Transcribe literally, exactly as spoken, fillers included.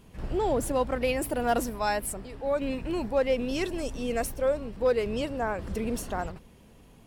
Ну, с его управлением страна развивается. И он, ну, более мирный и настроен более мирно к другим странам.